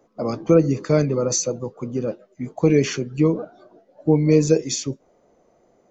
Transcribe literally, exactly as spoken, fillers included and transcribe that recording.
Abaturage kandi barasabwa kugira ibikoresho byo kumeza isuku.